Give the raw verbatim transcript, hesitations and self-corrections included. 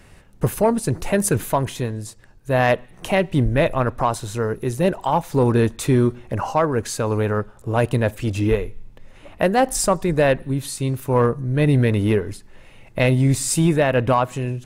Performance-intensive functions that can't be met on a processor is then offloaded to a hardware accelerator like an F P G A. And that's something that we've seen for many, many years. And you see that adoption